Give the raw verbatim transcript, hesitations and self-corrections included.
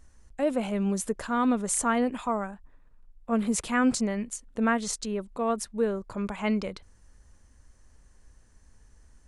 Over him was the calm of a silent horror, on his countenance the majesty of God's will comprehended.